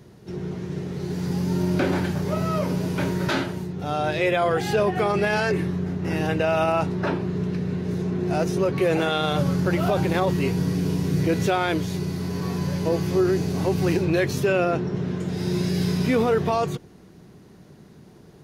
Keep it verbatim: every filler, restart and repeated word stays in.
Uh, eight hour soak on that, and uh, that's looking uh, pretty fucking healthy. Good times. Hopefully, hopefully the next uh, few hundred pods.